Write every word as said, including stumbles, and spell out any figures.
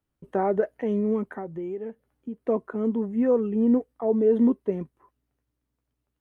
sentada em uma cadeira e tocando violino ao mesmo tempo.